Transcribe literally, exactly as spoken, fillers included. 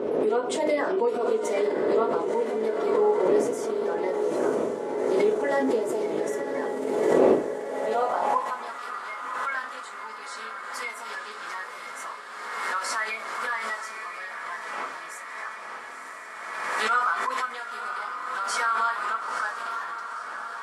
유럽 최대 안보협의체인 유럽안보협력기구 오에스씨 연례회의가 이일 폴란드에서 열렸습니다. 유럽 안보협력기구는 폴란드 중부 도시 루츠에서 열린 이날 회의에서 러시아의 우크라이나 침공을 비난했습니다. 유럽 안보협력기구는 러시아와 유럽 국가들이